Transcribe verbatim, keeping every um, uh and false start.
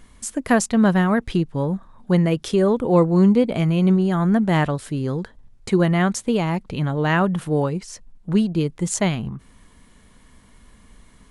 It's the custom of our people, when they killed or wounded an enemy on the battlefield, to announce the act in a loud voice. We did the same.